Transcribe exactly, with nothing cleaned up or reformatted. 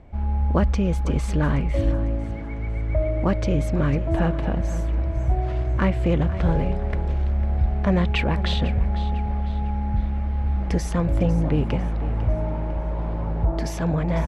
What is this life? What is my purpose? I feel a pulling, an attraction to something bigger, to someone else.